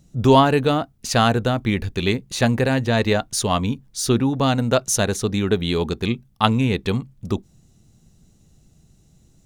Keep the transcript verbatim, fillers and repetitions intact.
ദ്വാരകാ ശാരദാപീഠത്തിലെ ശങ്കരാചാര്യ സ്വാമി സ്വരൂപാനന്ദ സരസ്വതിയുടെ വിയോഗത്തിൽ അങ്ങേയറ്റം ദുഃഖം